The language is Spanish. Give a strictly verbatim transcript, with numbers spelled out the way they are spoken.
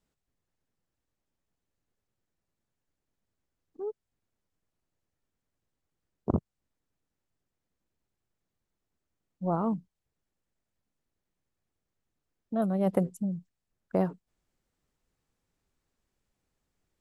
Wow. No, no, ya te entiendo. Veo.